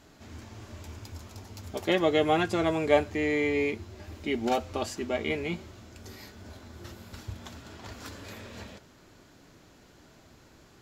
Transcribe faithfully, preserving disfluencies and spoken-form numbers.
Oke, bagaimana cara mengganti keyboard Toshiba ini?